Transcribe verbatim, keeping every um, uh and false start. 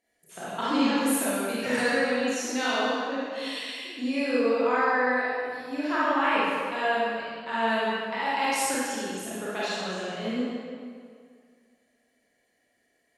So on the episode because everyone needs to know you are you have a life of of e expertise and professionalism in